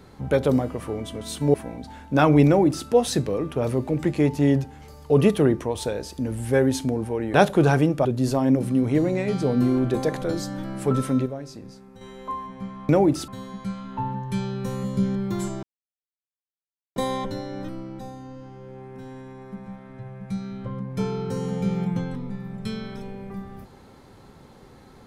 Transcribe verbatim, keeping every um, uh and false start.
better microphones, with small phones. Now we know it's possible to have a complicated auditory process in a very small volume. That could have impacted the design of new hearing aids or new detectors for different devices. No, it's